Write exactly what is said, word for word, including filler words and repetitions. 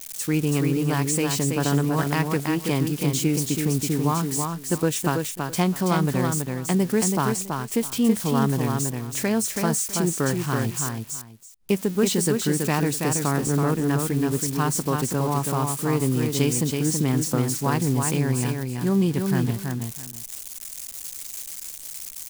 reading and relaxation, but on a more active weekend you can choose between two walks, the Bushbuck, ten kilometers, and the Grisbach, fifteen kilometers, trails plus two bird hides. If the bushes of Grootvadersbos are remote enough for you, it's possible to go off off-grid in the adjacent Boesmansbos wilderness area. You'll need a permit.